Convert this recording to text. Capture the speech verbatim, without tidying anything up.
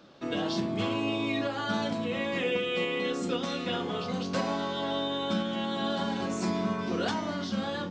Даже мира не столько можно ждать, продолжая